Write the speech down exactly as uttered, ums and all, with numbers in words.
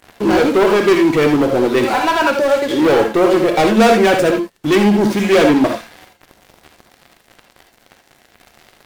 tooxe be din kay mun ko len Allah kana tooxe ke yo tooxe be Allah nya tan lengu filiya ni ma